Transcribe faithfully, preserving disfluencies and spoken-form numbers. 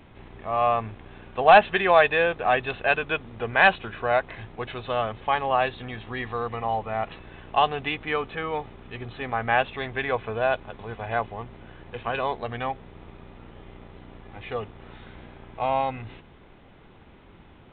Um, the last video I did, I just edited the master track, which was uh, finalized and used reverb and all that. On the D P O two, you can see my mastering video for that. I believe I have one. If I don't, let me know. I should. Um...